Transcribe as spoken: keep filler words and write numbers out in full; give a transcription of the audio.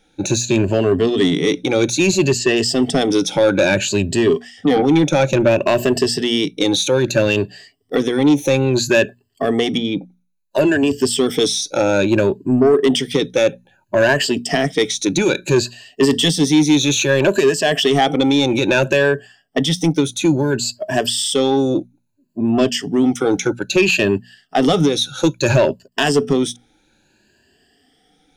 authenticity and vulnerability. It, you know, it's easy to say, sometimes it's hard to actually do. Yeah. When you're talking about authenticity in storytelling, are there any things that are maybe underneath the surface, uh, you know, more intricate that are actually tactics to do it? Because is it just as easy as just sharing, okay, this actually happened to me, and getting out there? I just think those two words have so much room for interpretation. I love this hook to help, as opposed to